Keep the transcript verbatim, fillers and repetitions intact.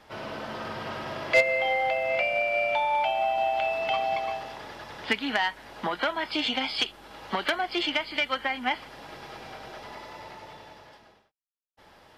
次は元町東、元町東でございます。